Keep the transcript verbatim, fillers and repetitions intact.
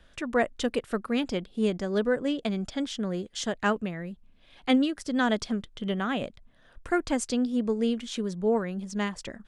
Doctor Brett took it for granted he had deliberately and intentionally shut out Mary, and Mewks did not attempt to deny it, protesting he believed she was boring his master.